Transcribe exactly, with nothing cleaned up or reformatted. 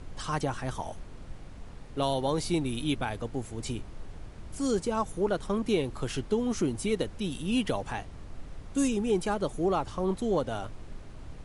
他家还好。老王心里一百个不服气，自家胡辣汤店可是东顺街的第一招牌，对面家的胡辣汤做的